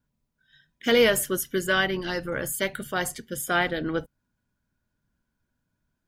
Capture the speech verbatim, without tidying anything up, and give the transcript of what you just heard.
Peleus was presiding over a sacrifice to Poseidon with